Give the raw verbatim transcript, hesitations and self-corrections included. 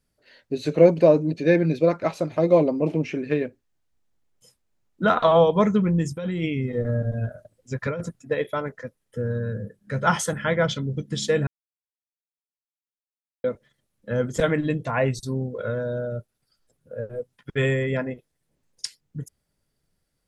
الذكريات بتاعت الابتدائي بالنسبه لك احسن حاجه ولا برضه مش اللي هي؟ لا، هو برضو بالنسبة لي آه، ذكريات ابتدائي فعلا كانت آه، كانت أحسن حاجة عشان ما كنتش شايل هم. آه، بتعمل اللي أنت عايزه. آه، آه، ب- يعني